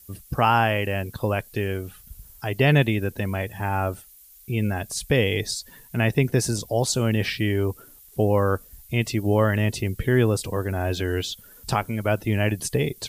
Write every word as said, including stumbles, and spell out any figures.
pride and collective identity that they might have in that space. And I think this is also an issue for anti-war and anti-imperialist organizers talking about the United States,